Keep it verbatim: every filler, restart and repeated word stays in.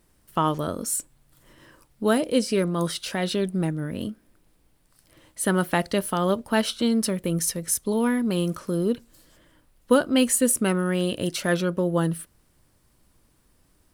follows. What is your most treasured memory? Some effective follow-up questions or things to explore may include, what makes this memory a treasurable one?